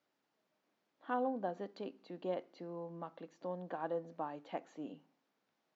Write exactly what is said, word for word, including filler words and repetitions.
How Long Does IT Take to get to Mugliston Gardens By Taxi